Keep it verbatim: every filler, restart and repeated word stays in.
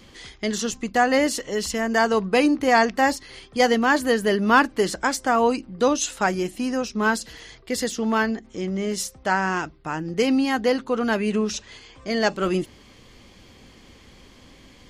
En los hospitales eh, se han dado veinte altas y además desde el martes hasta hoy dos fallecidos más que se suman en esta pandemia del coronavirus en la provincia.